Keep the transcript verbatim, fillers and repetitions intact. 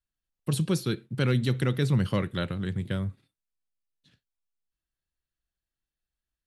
Por supuesto, pero yo creo que es lo mejor, claro, lo indicado.